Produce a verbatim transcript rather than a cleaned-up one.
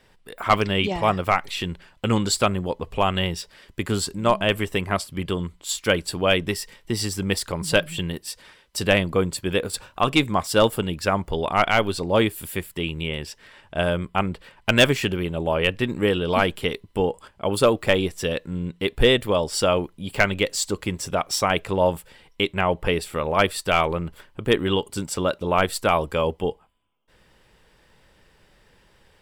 having a yeah. plan of action and understanding what the plan is, because not everything has to be done straight away. This this is the misconception. Mm-hmm. It's today I'm going to be this. I'll give myself an example. I, I was a lawyer for fifteen years, um, and I never should have been a lawyer. I didn't really like it, but I was okay at it, and it paid well. So you kind of get stuck into that cycle of it now pays for a lifestyle, and a bit reluctant to let the lifestyle go, but